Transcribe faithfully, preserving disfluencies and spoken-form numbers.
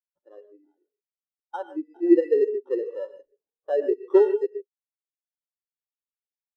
addirittura delle piccole cose, sai le cose